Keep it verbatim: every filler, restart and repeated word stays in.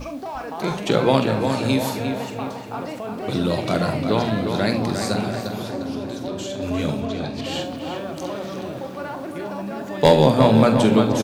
یک جوان ضعیف و لاغرندام و رنگ زرد دنیا آمدش. بابا آمد جلو